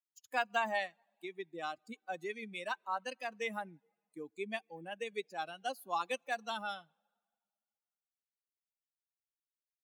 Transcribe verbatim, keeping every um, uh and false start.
ਕਰਦਾ ਹੈ ਕਿ ਵਿਦਿਆਰਥੀ ਅਜੇ ਵੀ ਮੇਰਾ ਆਦਰ ਕਰਦੇ ਹਨ ਕਿਉਂਕਿ ਮੈਂ ਉਹਨਾਂ ਦੇ ਵਿਚਾਰਾਂ ਦਾ ਸਵਾਗਤ ਕਰਦਾ ਹਾਂ।